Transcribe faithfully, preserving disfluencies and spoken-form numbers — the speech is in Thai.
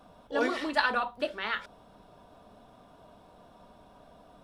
แล้วมึงมึงจะ adopt เด็กไหมอ่ะ